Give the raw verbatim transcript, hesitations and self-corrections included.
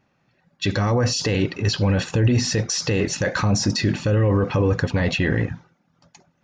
Jigawa State is one of thirty-six states that constitute Federal Republic of Nigeria.